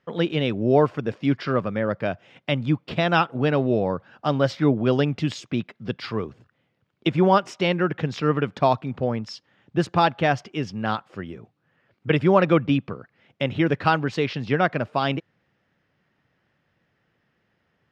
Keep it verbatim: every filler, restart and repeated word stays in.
currently in a war for the future of America, and you cannot win a war unless you're willing to speak the truth. If you want standard conservative talking points, this podcast is not for you. But if you want to go deeper and hear the conversations you're not going to find